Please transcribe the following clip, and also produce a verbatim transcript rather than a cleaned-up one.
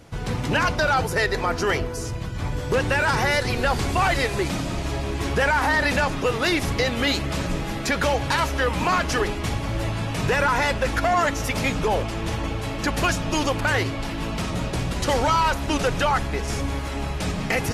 Not that I was headed my dreams, but that I had enough fight in me, that I had enough belief in me to go after my dream, that I had the courage to keep going, to push through the pain, to rise through the darkness, and to